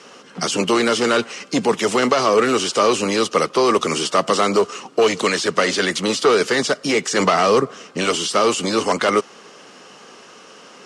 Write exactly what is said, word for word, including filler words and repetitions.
asunto binacional, y porque fue embajador en los Estados Unidos para todo lo que nos está pasando hoy con ese país. El exministro de Defensa y ex embajador en los Estados Unidos, Juan Carlos